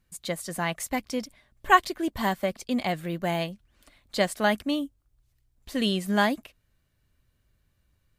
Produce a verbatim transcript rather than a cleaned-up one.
Just as I expected, practically perfect in every way. Just like me. Please like,